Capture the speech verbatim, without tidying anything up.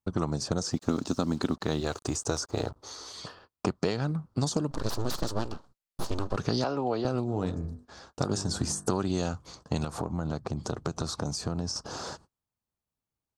Lo que lo mencionas, sí, creo, yo también creo que hay artistas que, que pegan, no solo porque su música es buena, sino porque hay algo, hay algo en, tal vez en su historia, en la forma en la que interpreta sus canciones,